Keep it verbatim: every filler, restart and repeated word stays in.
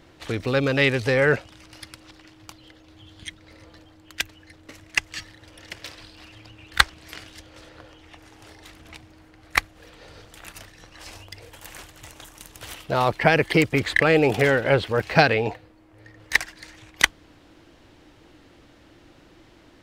We've eliminated there. Now I'll try to keep explaining here as we're cutting.